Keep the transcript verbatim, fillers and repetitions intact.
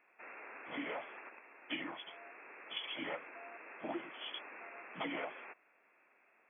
Yes. Yes. Yes. Please. Yes.